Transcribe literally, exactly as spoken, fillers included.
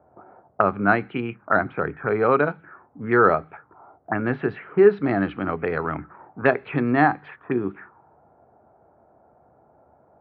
of Nike, or I'm sorry, Toyota Europe. And this is his management Obeya room that connects to